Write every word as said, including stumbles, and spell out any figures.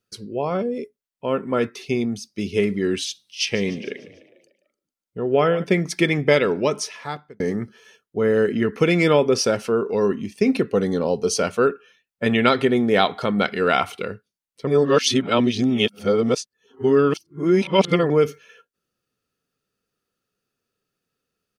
why aren't my team's behaviors changing? You know, why aren't things getting better? What's happening where you're putting in all this effort, or you think you're putting in all this effort, and you're not getting the outcome that you're after? With